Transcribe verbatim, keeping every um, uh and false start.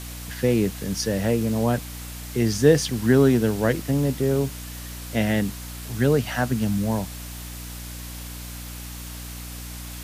faith and say, hey, you know what? Is this really the right thing to do? And really having a moral